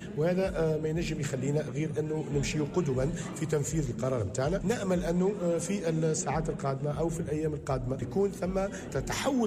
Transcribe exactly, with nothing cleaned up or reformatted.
وهذا ما ينجم يخلينا غير أنه نمشيو قدما في تنفيذ القرار متاعنا. نأمل أنه في الساعات القادمة أو في الأيام القادمة يكون ثم تحول